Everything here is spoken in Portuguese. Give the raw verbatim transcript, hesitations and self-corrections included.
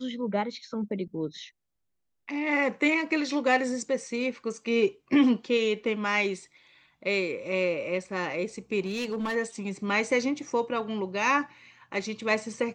os lugares que são perigosos. É, tem aqueles lugares específicos que, que tem mais é, é, essa, esse perigo, mas assim, mas se a gente for para algum lugar, a gente vai se cercar